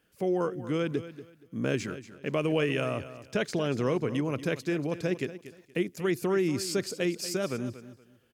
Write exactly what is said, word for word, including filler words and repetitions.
For good measure. Hey, by the way, uh, text lines are open. You want to text in, we'll take it. eight three three, six eight seven,